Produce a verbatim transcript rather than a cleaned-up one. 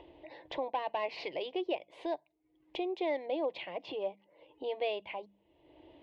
冲爸爸使了一个眼色。珍珍没有察觉，因为他